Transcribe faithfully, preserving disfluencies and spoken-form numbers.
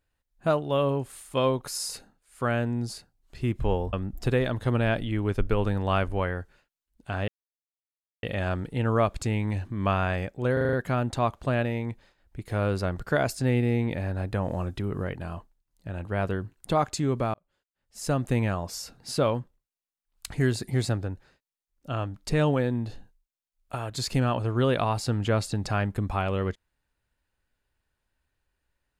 Hello, folks, friends, people. Um, today I'm coming at you with a Building Livewire. I am interrupting my Laracon talk planning because I'm procrastinating and I don't want to do it right now. And I'd rather talk to you about something else. So here's here's something. Um, Tailwind uh, just came out with a really awesome just-in-time compiler, which